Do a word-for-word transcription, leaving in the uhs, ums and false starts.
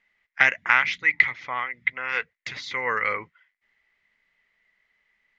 Add Ashley Kafagna Tesoro